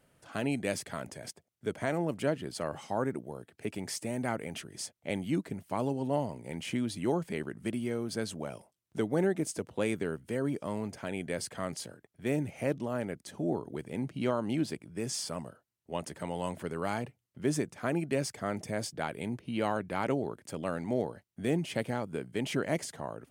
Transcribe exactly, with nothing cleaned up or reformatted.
Tiny Desk Contest. The panel of judges are hard at work picking standout entries, and you can follow along and choose your favorite videos as well. The winner gets to play their very own Tiny Desk concert, then headline a tour with N P R Music this summer. Want to come along for the ride? Visit tiny desk contest dot n p r dot org to learn more, then check out the Venture X card